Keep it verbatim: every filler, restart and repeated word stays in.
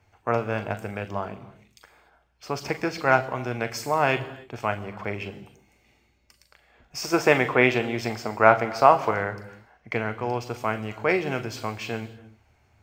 rather than at the midline. So let's take this graph on the next slide to find the equation. This is the same equation using some graphing software. Again, our goal is to find the equation of this function